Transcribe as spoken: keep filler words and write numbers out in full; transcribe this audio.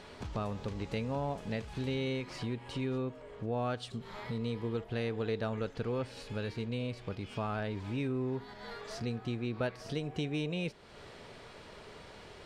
Apa untuk ditengok Netflix, YouTube, Watch, ini Google Play boleh download terus pada sini, Spotify, View, Sling T V. But Sling T V ni